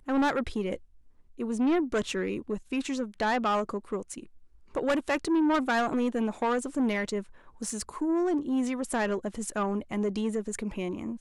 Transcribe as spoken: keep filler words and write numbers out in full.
I will not repeat it. It was mere butchery, with features of diabolical cruelty. But what affected me more violently than the horrors of the narrative was his cool and easy recital of his own and the deeds of his companions.